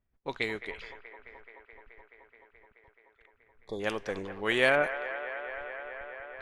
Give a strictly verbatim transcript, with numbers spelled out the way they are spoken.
Ok, ok. Ok, ya lo tengo. Voy a